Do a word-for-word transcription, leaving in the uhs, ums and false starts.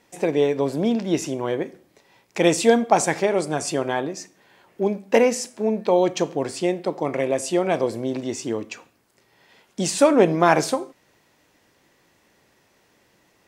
de dos mil diecinueve creció en pasajeros nacionales un tres punto ocho por ciento con relación a dos mil dieciocho. Y solo en marzo